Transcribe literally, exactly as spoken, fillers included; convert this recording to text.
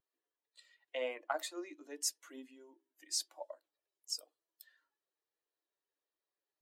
And actually, let's preview this part. So